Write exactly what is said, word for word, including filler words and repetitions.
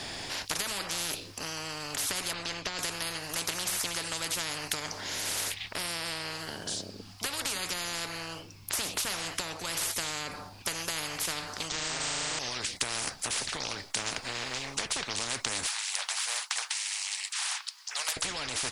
Parliamo di mh, sedie ambientate nei, nei primissimi del Novecento. Eh, devo dire che mh, sì, c'è un po' questa tendenza in generale. Molta, ascolta, eh, invece cosa ne pensi, ad esempio, di non è più anni